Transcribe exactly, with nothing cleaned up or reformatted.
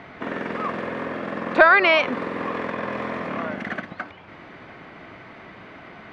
Turn it.